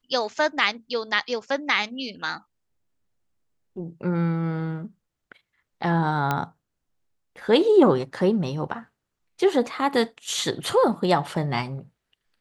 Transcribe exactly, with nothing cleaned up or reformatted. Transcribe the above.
有分男有男有分男女吗？嗯，呃，可以有也可以没有吧，就是它的尺寸会要分男女。